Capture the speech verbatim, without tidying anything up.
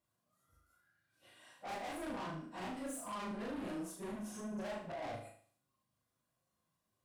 But everyone and his Aunt Lillian's been through that bag.